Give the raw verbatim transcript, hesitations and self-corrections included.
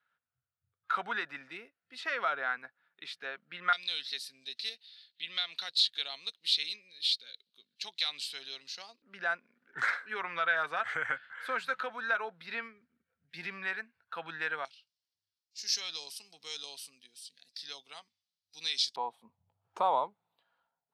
kabul edildiği bir şey var yani. İşte bilmem ne ülkesindeki bilmem kaç gramlık bir şeyin, işte çok yanlış söylüyorum şu an, bilen yorumlara yazar. Sonuçta kabuller, o birim birimlerin kabulleri var. Şu şöyle olsun, bu böyle olsun diyorsun yani. Kilogram buna eşit olsun. Tamam.